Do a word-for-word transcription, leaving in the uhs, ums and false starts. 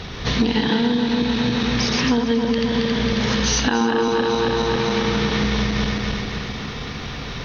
Yeah, so, so